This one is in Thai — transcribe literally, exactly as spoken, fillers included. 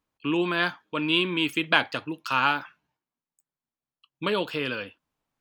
รู้ไหมวันนี้มีฟีดแบ็กจากลูกค้าไม่โอเคเลย